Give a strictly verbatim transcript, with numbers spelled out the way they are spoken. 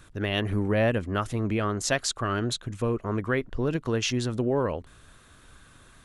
The man who read of nothing beyond sex crimes could vote on the great political issues of the world.